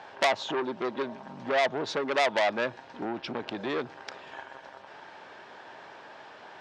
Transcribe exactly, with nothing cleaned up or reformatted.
passou ali, porque ele gravou sem gravar, né? O último aqui dele.